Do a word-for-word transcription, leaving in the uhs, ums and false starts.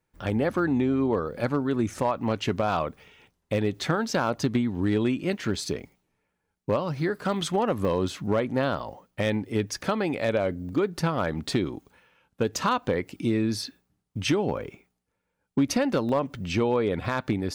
I never knew or ever really thought much about, and it turns out to be really interesting. Well, here comes one of those right now, and it's coming at a good time, too. The topic is joy. We tend to lump joy and happiness